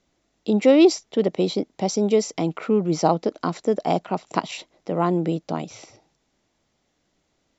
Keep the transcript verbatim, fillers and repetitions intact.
injuries to the patient passengers and crew resulted after the aircraft touched the runway twice